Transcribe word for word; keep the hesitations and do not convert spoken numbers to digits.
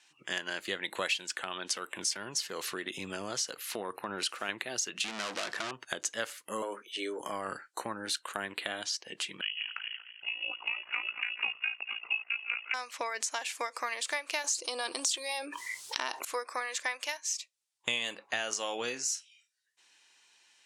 And uh, if you have any questions, comments, or concerns, feel free to email us at four corners crimecast at gmail dot com. That's F O U R corners crimecast at gmail. Um, forward slash four corners crimecast, and on Instagram at four corners crimecast. And as always,